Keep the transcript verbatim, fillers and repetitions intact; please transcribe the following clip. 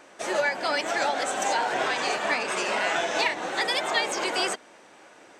who are going through all this as well and finding it crazy. Uh, yeah, and then it's nice to do these